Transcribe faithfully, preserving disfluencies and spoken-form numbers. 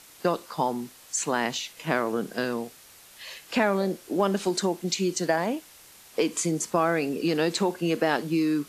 dot com slash Carolyn Earl. Carolyn, wonderful talking to you today. It's inspiring, you know, talking about you